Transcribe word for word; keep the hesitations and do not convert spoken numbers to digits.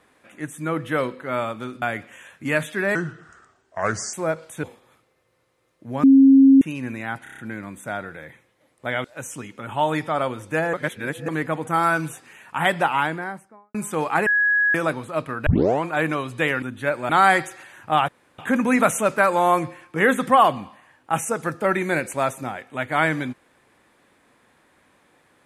It's no joke. Uh, the, like yesterday, I slept till one fifteen in the afternoon on Saturday. Like I was asleep. And Holly thought I was dead. She told me a couple times. I had the eye mask on, so I didn't feel like it was up or down. I didn't know it was day or the jet lag night. Uh, I couldn't believe I slept that long. But here's the problem. I slept for thirty minutes last night. Like I am in